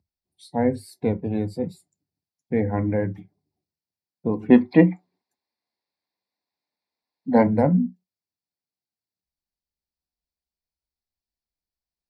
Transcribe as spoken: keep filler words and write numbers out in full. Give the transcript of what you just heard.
Size stabilizes three hundred to fifty. Done, done.